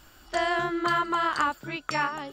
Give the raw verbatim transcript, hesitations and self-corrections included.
The Mama Africa,